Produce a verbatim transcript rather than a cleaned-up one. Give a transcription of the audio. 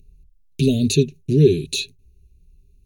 Planted root.